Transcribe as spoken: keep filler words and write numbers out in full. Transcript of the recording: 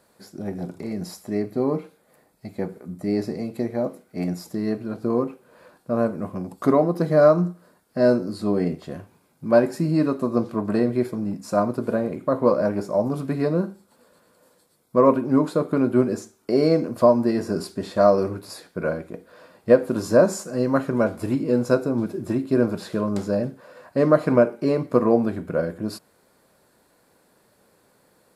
Ik trek er één streep door. Ik heb deze één keer gehad, één streep erdoor. Dan heb ik nog een kromme te gaan en zo eentje. Maar ik zie hier dat dat een probleem geeft om die samen te brengen. Ik mag wel ergens anders beginnen. Maar wat ik nu ook zou kunnen doen is één van deze speciale routes gebruiken. Je hebt er zes en je mag er maar drie inzetten. Het moet drie keer een verschillende zijn. En je mag er maar één per ronde gebruiken. Dus